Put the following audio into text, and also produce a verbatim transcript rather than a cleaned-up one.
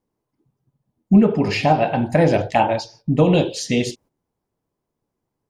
Una porxada amb tres arcades dóna accés